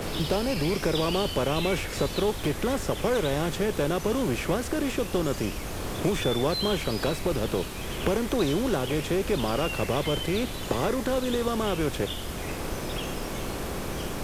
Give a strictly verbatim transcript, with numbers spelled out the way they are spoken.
ચિંતાને દૂર કરવામાં પરામર્શ સત્રો કેટલા સફળ રહ્યા છે તેના પર હું વિશ્વાસ કરી શકતો નથી. હું શરૂઆતમાં શંકાસ્પદ હતો, પરંતુ એવું લાગે છે કે મારા ખભા પરથી ભાર ઉઠાવી લેવામાં આવ્યો છે.